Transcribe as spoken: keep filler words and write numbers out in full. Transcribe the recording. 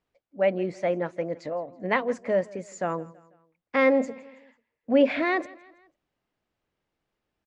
When You Say Nothing at All. And that was Kirsty's song. And we had